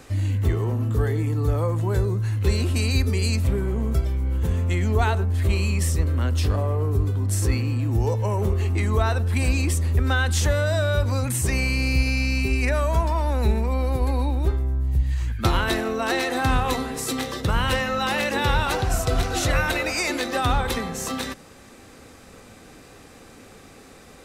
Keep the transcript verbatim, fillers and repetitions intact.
Your great love will lead me through. You are the peace in my troubled sea. Whoa, you are the peace in my troubled sea. Oh, my lighthouse, my lighthouse, shining in the darkness.